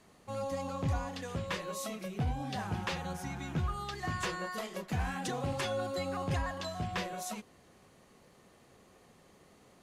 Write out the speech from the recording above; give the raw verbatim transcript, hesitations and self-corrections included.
No tengo carro, pero sí virula, pero sí virula. Yo no tengo carro, yo, yo no tengo carro, pero sí.